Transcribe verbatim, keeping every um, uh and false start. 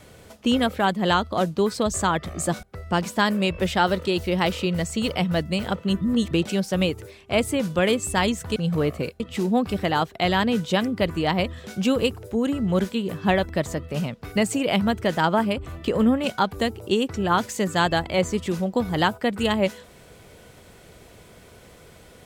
तीन अफराद हलाक और दो सौ साठ जख्मी। पाकिस्तान में पेशावर के एक रिहायशी नसीर अहमद ने अपनी बेटियों समेत ऐसे बड़े साइज के हुए थे चूहों के खिलाफ ऐलान जंग कर दिया है जो एक पूरी मुर्गी हड़प कर सकते हैं। नसीर अहमद का दावा है कि उन्होंने अब तक एक लाख से ज्यादा ऐसे चूहों को हलाक कर दिया है